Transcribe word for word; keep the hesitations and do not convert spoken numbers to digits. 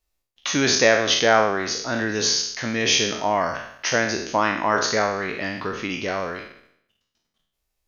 Two established galleries under this commission are Transit Fine Arts Gallery and Graffiti Gallery.